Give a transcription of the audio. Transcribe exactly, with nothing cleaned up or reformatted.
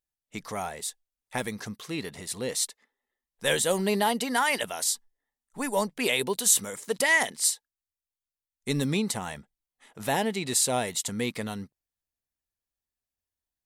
he cries, having completed his list. "There's only ninety-nine of us. We won't be able to Smurf the dance." In the meantime, Vanity decides to make an un-